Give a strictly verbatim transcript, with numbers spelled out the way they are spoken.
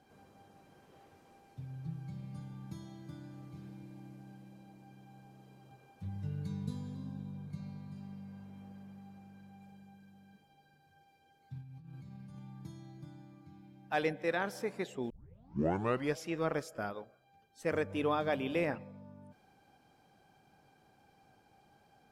Al enterarse Jesús no había sido arrestado, se retiró a Galilea